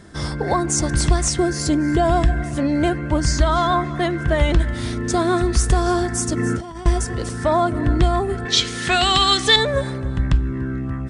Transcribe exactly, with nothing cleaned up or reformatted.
Once or twice was enough, and it was all in vain. Time starts to pass before you know it, you're frozen.